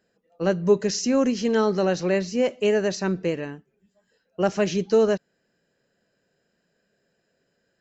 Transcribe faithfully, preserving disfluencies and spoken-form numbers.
L'advocació original de l'església era de Sant Pere; l'afegitó de